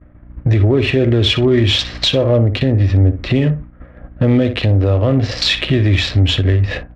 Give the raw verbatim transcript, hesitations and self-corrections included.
deg wakal swayes tettaɣ amkan di tmetti, am wakken daɣen tettekki deg-s tmeslayt.